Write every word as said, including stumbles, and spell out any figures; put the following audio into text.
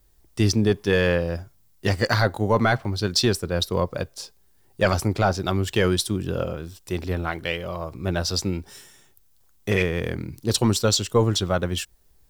det er sådan lidt... Øh, jeg har kunne godt mærke på mig selv tirsdag, da jeg stod op, at jeg var sådan klar til, at nu skal jeg ud i studiet, og det er lige en lang dag. Og, men altså sådan... Øh, jeg tror, min største skuffelse var, da vi